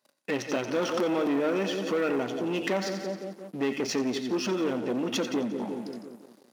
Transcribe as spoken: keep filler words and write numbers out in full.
Estas dos comodidades fueron las únicas de que se dispuso durante mucho tiempo.